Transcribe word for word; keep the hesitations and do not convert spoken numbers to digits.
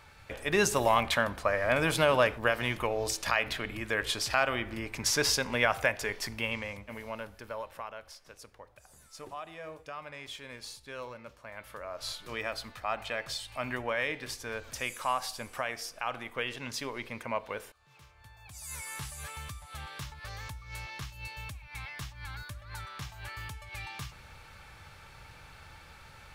It is the long-term play. I know there's no like revenue goals tied to it either. It's just how do we be consistently authentic to gaming, and we want to develop products that support that. So audio domination is still in the plan for us. We have some projects underway just to take cost and price out of the equation and see what we can come up with.